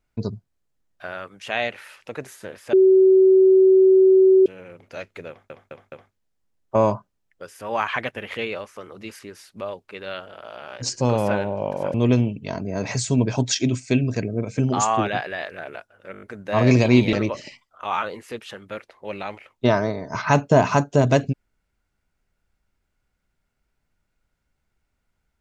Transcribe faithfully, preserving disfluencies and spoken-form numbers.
انت. آه مش عارف، اعتقد الس... الس... متأكد أوي. اه. بس هو حاجة تاريخية أصلا، أوديسيوس بقى وكده. آه، اسطى، كسر التفاهم. نولان يعني انا بحسه ما بيحطش ايده في فيلم غير لما يبقى فيلم اه اسطوري. لا لا لا لا، الراجل ده راجل غريب جيني. انا يعني. بقى اه على انسبشن برضه هو اللي عامله. يعني حتى حتى باتمان